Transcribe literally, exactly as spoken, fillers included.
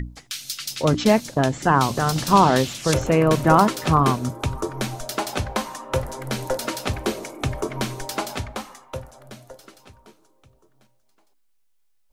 or check us out on cars for sale dot com.